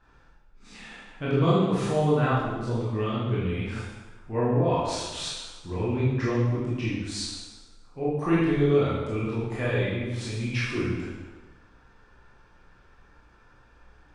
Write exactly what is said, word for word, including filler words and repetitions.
At the moment the fallen apples on the ground beneath were wasps, rolling drunk with the juice, or creeping about the little caves in each fruit.